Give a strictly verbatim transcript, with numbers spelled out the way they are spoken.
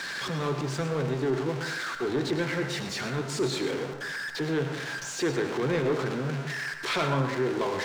碰到第三个问题就是说，我觉得这边还是挺强调自学的，就是这在国内我可能盼望是老师